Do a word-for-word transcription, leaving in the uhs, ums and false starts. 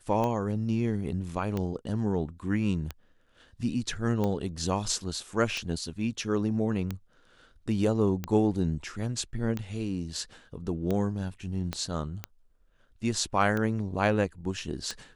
far and near in vital emerald green, the eternal exhaustless freshness of each early morning, the yellow, golden, transparent haze of the warm afternoon sun, the aspiring lilac bushes